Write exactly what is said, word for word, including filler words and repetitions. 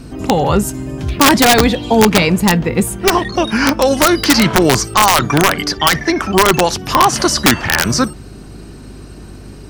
Pause. Badger, I wish all games had this. Although kitty paws are great, I think robots pasta scoop hands are